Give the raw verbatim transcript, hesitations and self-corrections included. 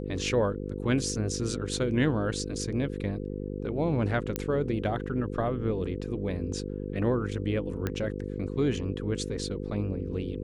In short, the coincidences are so numerous and significant that one would have to throw the doctrine of probability to the winds in order to be able to reject the conclusion to which they so plainly lead.